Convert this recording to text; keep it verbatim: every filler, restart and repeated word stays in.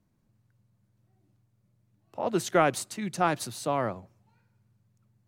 Paul describes two types of sorrow.